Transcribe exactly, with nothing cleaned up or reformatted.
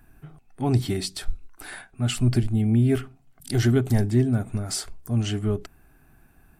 Он есть. Наш внутренний мир живет не отдельно от нас. Он живет